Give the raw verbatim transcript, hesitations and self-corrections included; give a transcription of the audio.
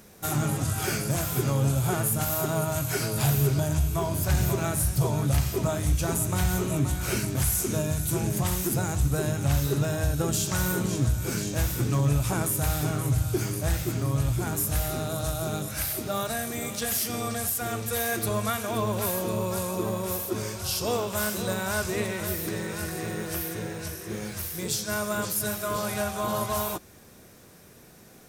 ابن الحسن هل من ناصر از تو لبیک از من، مثل توفان زد به قلب دشمن. ابن الحسن ابن الحسن داره میکشونه سمت تو منو شوقن لبی، میشنوم صدای بابا